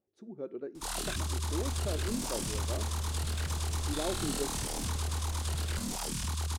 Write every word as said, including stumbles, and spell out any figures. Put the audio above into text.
zuhört, oder ich sag mal, ein Großteil unserer Hörer, die laufen jetzt